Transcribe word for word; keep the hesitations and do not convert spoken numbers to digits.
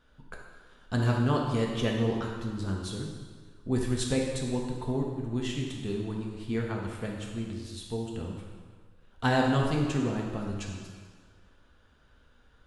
and have not yet General Acton's answer with respect to what the court would wish you to do when you hear how the French fleet is disposed of, I have nothing to write by the truth.